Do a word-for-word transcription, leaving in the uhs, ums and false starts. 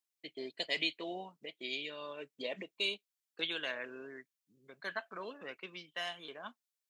thì chị có thể đi tour để chị, ờ, giảm được cái, kiểu như là, những cái rắc rối về cái visa gì đó.